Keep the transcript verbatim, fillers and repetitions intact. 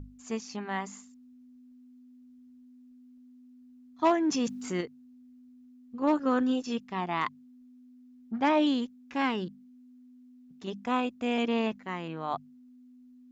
接します。本日ごごにじからだいいっかい議会定例会を